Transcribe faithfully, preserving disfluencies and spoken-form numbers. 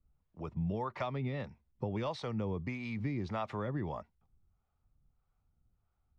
with more coming in. But we also know a B E V is not for everyone.